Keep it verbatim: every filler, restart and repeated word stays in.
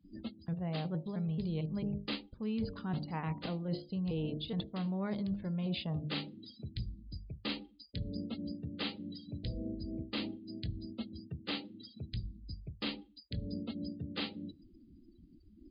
available immediately. Please contact a listing agent for more information.